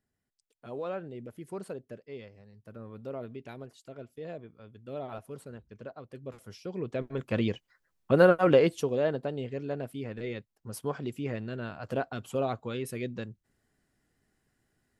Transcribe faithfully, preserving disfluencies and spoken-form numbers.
اولا يبقى في فرصه للترقيه، يعني انت لما بتدور على بيئه عمل تشتغل فيها بيبقى بتدور على فرصه انك تترقى وتكبر في الشغل وتعمل كارير. فانا لو لقيت شغلانه تانية غير اللي انا فيها ديت مسموح لي فيها ان انا اترقى بسرعه كويسه جدا